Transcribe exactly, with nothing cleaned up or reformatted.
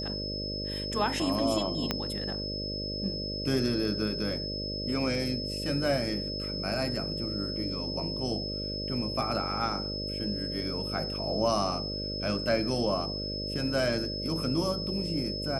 的，主要是一份心意，哦、我觉得，嗯，对对对对对，因为现在坦白来讲，就是这个网购这么发达，甚至这个有海淘啊，还有代购啊，现在有很多东西在